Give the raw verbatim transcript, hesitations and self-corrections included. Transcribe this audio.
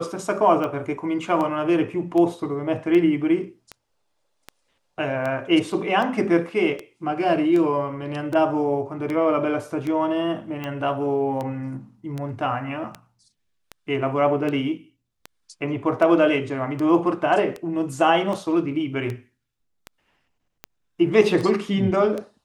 stessa cosa perché cominciavo a non avere più posto dove mettere i libri, eh, e, so- e anche perché magari io me ne andavo, quando arrivava la bella stagione, me ne andavo mh, in montagna e lavoravo da lì e mi portavo da leggere, ma mi dovevo portare uno zaino solo di libri. Invece col Kindle